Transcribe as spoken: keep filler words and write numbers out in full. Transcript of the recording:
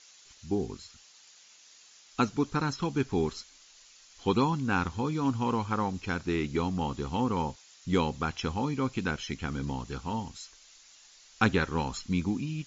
بز. از بت پرست‌ها بپرس خدا نرهای آنها را حرام کرده یا ماده ها را یا بچه هایی را که در شکم ماده هاست؟ اگر راست میگویی